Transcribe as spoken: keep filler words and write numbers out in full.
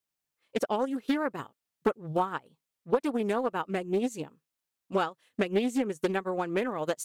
It's all you hear about. But why? What do we know about magnesium? Well, magnesium is the number one mineral that